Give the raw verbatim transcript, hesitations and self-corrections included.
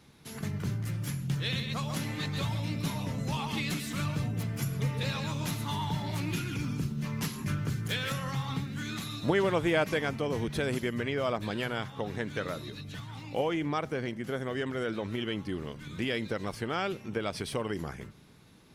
They told me don't go walking slow, the devil's on the loose. They'll run through. Muy buenos días tengan todos ustedes y bienvenidos a las mañanas con Gente Radio. Hoy, martes veintitrés de noviembre del dos mil veintiuno, Día Internacional del Asesor de Imagen.